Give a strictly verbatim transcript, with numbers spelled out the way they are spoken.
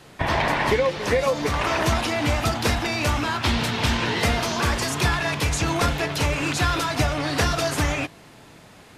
Get open, get open.